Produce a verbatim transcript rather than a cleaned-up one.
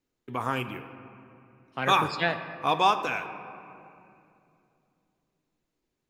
behind you. one hundred percent. Huh. How about that?